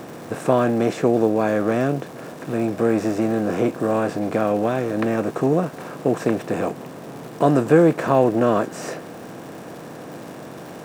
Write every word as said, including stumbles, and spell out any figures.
the fine mesh all the way around, letting breezes in and the heat rise and go away, and now the cooler, all seems to help. On the very cold nights,